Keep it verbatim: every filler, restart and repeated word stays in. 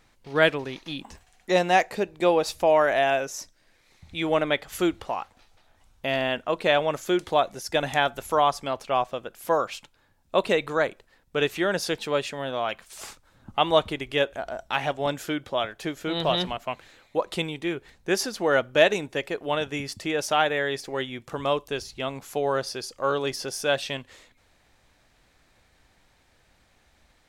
readily eat. And that could go as far as you want to make a food plot. And, okay, I want a food plot that's going to have the frost melted off of it first. Okay, great. But if you're in a situation where they're like, I'm lucky to get, uh, I have one food plot or two food mm-hmm. plots on my farm, what can you do? This is where a bedding thicket, one of these T S I areas where you promote this young forest, this early succession,